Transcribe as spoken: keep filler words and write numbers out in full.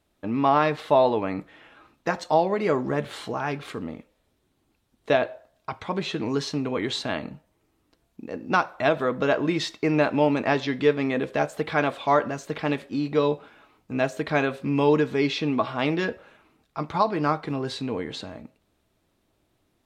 and my following, that's already a red flag for me that I probably shouldn't listen to what you're saying. Not ever, but at least in that moment as you're giving it, if that's the kind of heart, that's the kind of ego, and that's the kind of motivation behind it, I'm probably not going to listen to what you're saying.